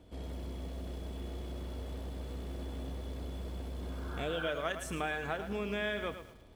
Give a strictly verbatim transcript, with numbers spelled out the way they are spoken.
Also bei dreizehn Meilen Halbmondnähe